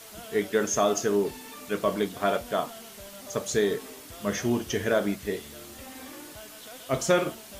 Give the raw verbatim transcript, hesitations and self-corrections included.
एक डेढ़ साल से वो रिपब्लिक भारत का सबसे मशहूर चेहरा भी थे। अक्सर